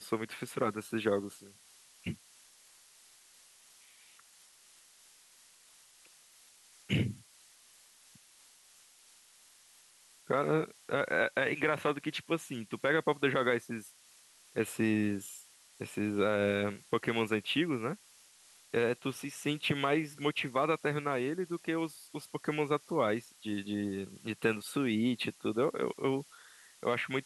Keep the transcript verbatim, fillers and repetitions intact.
Sou muito fissurado nesses jogos, assim. Cara, é, é- é engraçado que, tipo assim, tu pega pra poder jogar esses, esses, esses é, Pokémons antigos, né? É, tu se sente mais motivado a terminar ele do que os, os Pokémons atuais, de, de Nintendo Switch e tudo. Eu, eu, eu, eu acho muito